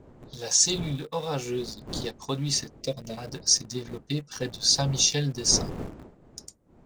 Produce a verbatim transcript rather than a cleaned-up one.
La cellule orageuse qui a produit cette tornade s'est développée près de Saint-Michel-des-Saints.